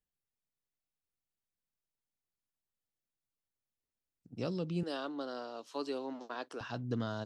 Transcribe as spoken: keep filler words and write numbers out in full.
يلا بينا يا عم، انا فاضي اهو معاك لحد ما